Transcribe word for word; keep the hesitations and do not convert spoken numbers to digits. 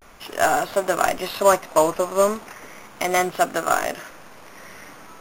uh, subdivide. Just select both of them, and then subdivide.